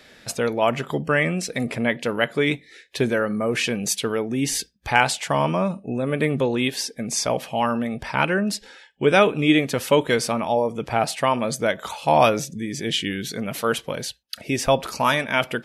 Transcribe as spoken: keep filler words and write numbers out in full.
their logical brains and connect directly to their emotions to release past trauma, limiting beliefs, and self-harming patterns without needing to focus on all of the past traumas that caused these issues in the first place. He's helped client after